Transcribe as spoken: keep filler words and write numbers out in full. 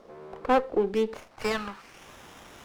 Как убить стену?